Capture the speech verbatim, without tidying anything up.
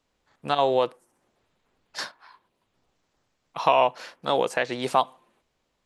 那我好，那我猜是一方。